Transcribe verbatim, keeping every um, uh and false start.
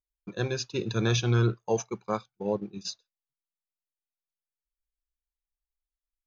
von Amnesty International aufgebracht worden ist.